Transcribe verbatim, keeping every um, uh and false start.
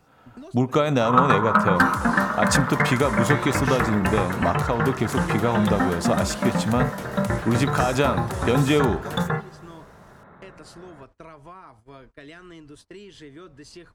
물가에 나오는 애 같아요. 아침부터 비가 무섭게 쏟아지는데 마카오도 계속 비가 온다고 해서 아쉽겠지만 우리 집 가장 변재우.